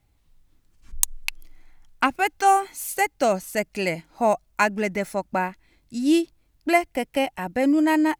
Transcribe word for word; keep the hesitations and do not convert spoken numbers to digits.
Aƒetɔ Setɔ Sekle xɔ agbledefɔkpa ɣi kple keke abe nunana